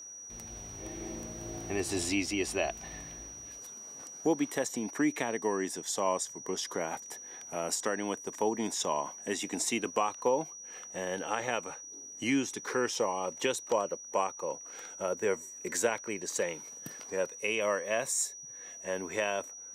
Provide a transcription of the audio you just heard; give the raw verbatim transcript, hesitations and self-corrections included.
And it's as easy as that. We'll be testing three categories of saws for bushcraft, uh, starting with the folding saw. As you can see, the Bahco, and I have used the Kershaw. I've just bought a Bahco. Uh, they're exactly the same. We have A R S and we have